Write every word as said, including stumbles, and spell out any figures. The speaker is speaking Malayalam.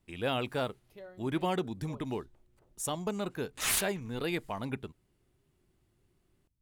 ചില ആൾക്കാർ ഒരുപാട് ബുദ്ധിമുട്ടുമ്പോൾ സമ്പന്നർക്ക് കൈ നിറയെ പണം കിട്ടും.